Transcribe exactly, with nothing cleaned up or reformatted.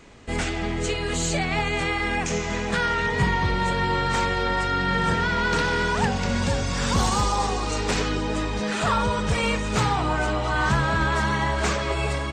to share our love. Hold, hold me for a while.